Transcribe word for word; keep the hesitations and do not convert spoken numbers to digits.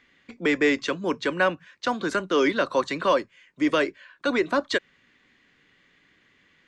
B B chấm một chấm năm trong thời gian tới là khó tránh khỏi. Vì vậy, các biện pháp trận